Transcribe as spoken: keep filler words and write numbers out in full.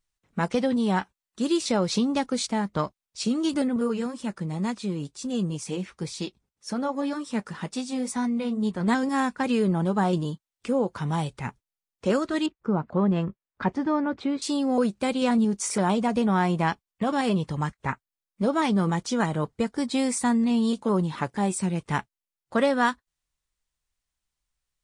マケドニア、ギリシャを侵略した後、シンギドゥヌブをよんひゃくななじゅういちねんに征服し、その後よんひゃくはちじゅうさんねんにドナウ川下流のノバイに居を構えた。テオドリックは後年、活動の中心をイタリアに移す間での間、ノバエに泊まった。ノバエの町はろっぴゃくじゅうさんねん以降に破壊された。これは、